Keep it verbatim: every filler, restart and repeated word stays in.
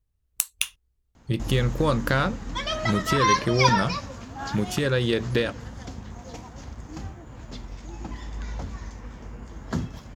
I kin kwon kan mucele ki muna mucele aye dek.